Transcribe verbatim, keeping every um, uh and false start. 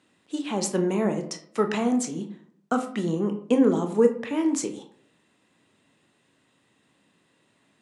He has the merit, for Pansy, of being in love with Pansy.